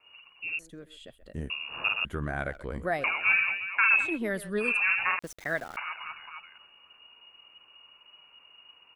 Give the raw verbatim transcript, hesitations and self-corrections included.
to have shifted. Yeah. Dramatically. Right. The question here is really this paradox.